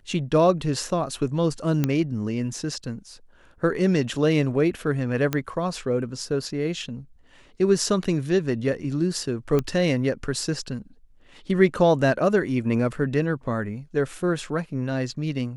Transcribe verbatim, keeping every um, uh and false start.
She dogged his thoughts with most unmaidenly insistence. Her image lay in wait for him at every crossroad of association. It was something vivid yet elusive, protean yet persistent. He recalled that other evening of her dinner party, their first recognized meeting.